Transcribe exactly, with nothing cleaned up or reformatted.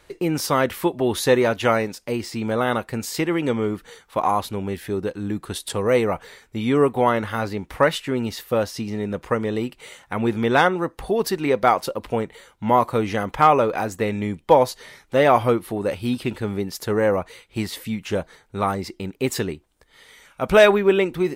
Inside Football, Serie A giants A C Milan are considering a move for Arsenal midfielder Lucas Torreira. The Uruguayan has impressed during his first season in the Premier League, and with Milan reportedly about to appoint Marco Giampaolo as their new boss, they are hopeful that he can convince Torreira his future lies in Italy. A player we were linked with